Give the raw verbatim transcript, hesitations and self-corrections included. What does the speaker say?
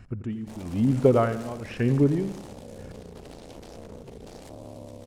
But do you believe that I am not ashamed with you?